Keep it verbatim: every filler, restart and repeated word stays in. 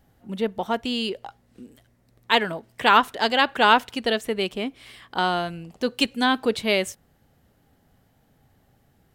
मुझे बहुत ही I don't know craft, अगर आप क्राफ्ट की तरफ से देखें uh, तो कितना कुछ है